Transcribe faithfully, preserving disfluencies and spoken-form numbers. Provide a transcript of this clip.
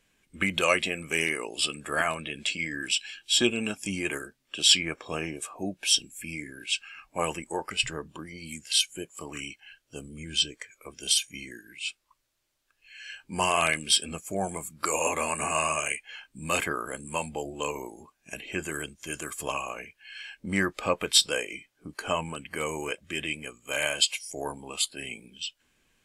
bedight in veils and drowned in tears, sit in a theater to see a play of hopes and fears, while the orchestra breathes fitfully the music of the spheres. Mimes in the form of God on high mutter and mumble low, and hither and thither fly, mere puppets they, who come and go at bidding of vast formless things.